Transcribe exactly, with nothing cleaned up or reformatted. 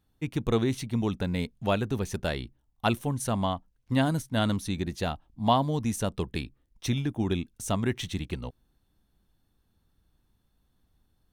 ലേക്ക് പ്രവേശിക്കുമ്പോൾ തന്നെ വലതുവശത്തായി അൽഫോൻസാമ്മ ജ്ഞാനസ്നാനം സ്വീകരിച്ച മാമോദീസാ തൊട്ടി ചില്ലുകൂടിൽ സംരക്ഷിച്ചിരിക്കുന്നു